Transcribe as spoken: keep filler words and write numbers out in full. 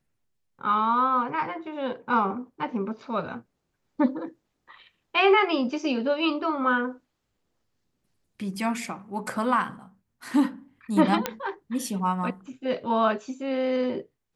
哦，那那就是哦，那挺不错的。哎，那你就是有做运动吗？比较少，我可懒了。你呢？你喜欢我吗？其实我其实